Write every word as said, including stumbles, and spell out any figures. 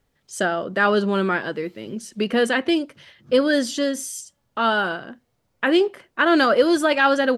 So that was one of my other things, because I think it was just uh I think I don't know, it was like I was at a